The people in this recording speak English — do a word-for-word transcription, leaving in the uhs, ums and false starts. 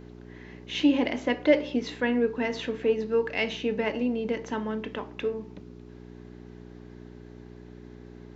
She had accepted his friend request through Facebook as she badly needed someone to talk to.